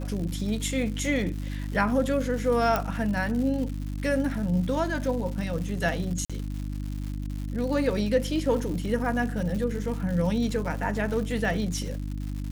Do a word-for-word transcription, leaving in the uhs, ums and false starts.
主题去聚，然后就是说很难跟很多的中国朋友聚在一起。如果有一个踢球主题的话，那可能就是说很容易就把大家都聚在一起了。